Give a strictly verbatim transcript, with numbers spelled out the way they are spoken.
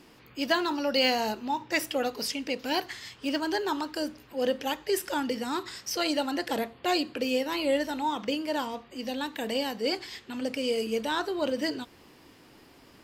இதான் நம்மளுடைய Mach டெஸ்ட்டோட question paper. இது வந்து நமக்கு ஒரு ப்ராக்டிஸ்க்காண்டி தான். ஸோ இதை வந்து கரெக்டாக இப்படியே தான் எழுதணும் அப்படிங்கிற இதெல்லாம் கிடையாது. நம்மளுக்கு ஏதாவது ஒரு இது